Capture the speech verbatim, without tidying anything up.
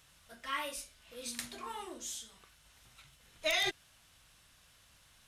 But guys, he's tronso. Ele